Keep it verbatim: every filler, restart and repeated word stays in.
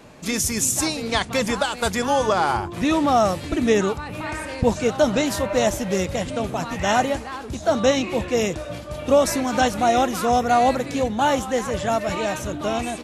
Disse sim à candidata de Lula. Dilma, primeiro, porque também sou P S D, questão partidária, e também porque trouxe uma das maiores obras, a obra que eu mais desejava, Ria Santana.